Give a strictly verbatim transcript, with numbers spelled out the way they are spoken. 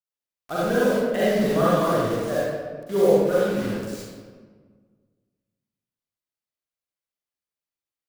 I've no end in my mind except your friendliness.